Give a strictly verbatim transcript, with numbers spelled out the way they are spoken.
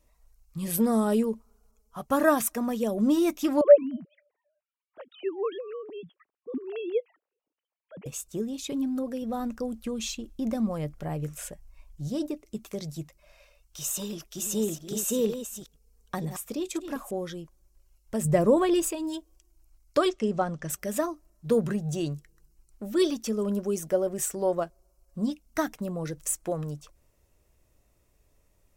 Не знаю. А Параска моя умеет его? А чего же не уметь? Умеет. Погостил еще немного Иванка у тещи и домой отправился. Едет и твердит: «Кисель, кисель, кисель!» А навстречу прохожий. Поздоровались они. Только Иванка сказал «добрый день». Вылетело у него из головы слово. Никак не может вспомнить.